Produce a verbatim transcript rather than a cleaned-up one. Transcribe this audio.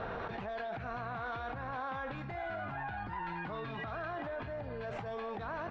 ಧರ ಹಾರಾಡಿದೆ ಹೊಂಬಾನವೆಲ್ಲ ಸಂಗಾತಿ